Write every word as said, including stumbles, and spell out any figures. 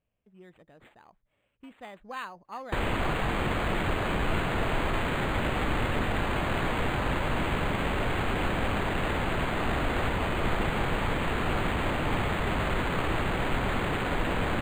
years ago self. He says, wow, all right.